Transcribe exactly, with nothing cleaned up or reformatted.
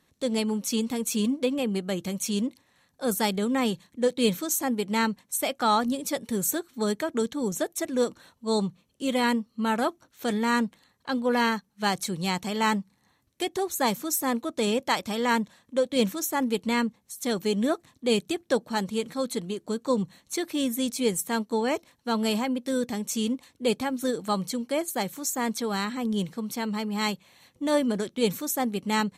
từ ngày chín tháng chín đến ngày mười bảy tháng chín. Ở giải đấu này, đội tuyển Futsal Việt Nam sẽ có những trận thử sức với các đối thủ rất chất lượng gồm Iran, Maroc, Phần Lan, Angola và chủ nhà Thái Lan. Kết thúc giải Futsal quốc tế tại Thái Lan, đội tuyển Futsal Việt Nam trở về nước để tiếp tục hoàn thiện khâu chuẩn bị cuối cùng trước khi di chuyển sang Kuwait vào ngày hai mươi tư tháng chín để tham dự vòng chung kết giải Futsal châu Á hai không hai hai, nơi mà đội tuyển Futsal Việt Nam